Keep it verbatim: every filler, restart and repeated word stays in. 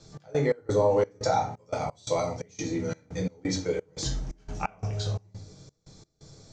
I think Erica's all the way at the top of the house, so I don't think she's even in the least bit at risk. I don't think so.